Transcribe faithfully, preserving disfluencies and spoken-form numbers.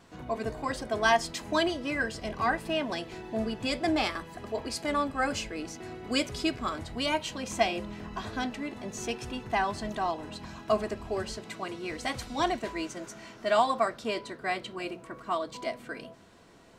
Over the course of the last twenty years in our family, when we did the math of what we spent on groceries with coupons, we actually saved one hundred sixty thousand dollars over the course of twenty years. That's one of the reasons that all of our kids are graduating from college debt-free.